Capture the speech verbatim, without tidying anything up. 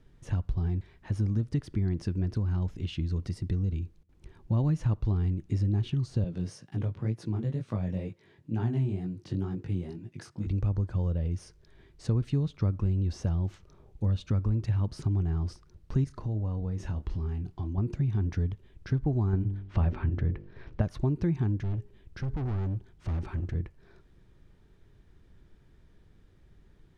Helpline has a lived experience of mental health issues or disability. Wellways Helpline is a national service and operates Monday to Friday, nine a m to nine p m, excluding public holidays. So if you're struggling yourself or are struggling to help someone else, please call Wellways Helpline on one three hundred, one one one, five hundred. That's one three hundred, one one one, five hundred.